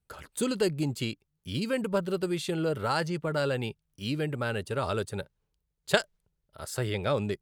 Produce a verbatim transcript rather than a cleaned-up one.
ఖర్చులు తగ్గించి, ఈవెంట్ భద్రత విషయంలో రాజీ పడాలని ఈవెంట్ మేనేజర్ ఆలోచన, ఛ! అసహ్యంగా ఉంది.